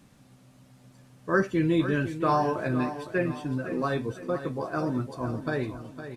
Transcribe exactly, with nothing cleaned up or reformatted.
First, you need to install an extension that labels clickable elements on the page.